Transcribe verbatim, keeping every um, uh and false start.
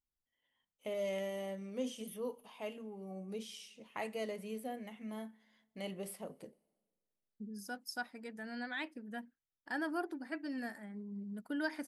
آه، مش ذوق حلو ومش حاجة لذيذة ان احنا نلبسها وكده. بالظبط، صح جدا، انا معاكي في ده. انا برضو بحب ان ان كل واحد